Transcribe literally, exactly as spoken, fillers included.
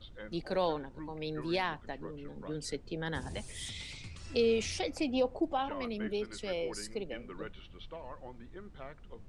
di cronaca come inviata di un, di un settimanale, e scelsi di occuparmene invece scrivendo.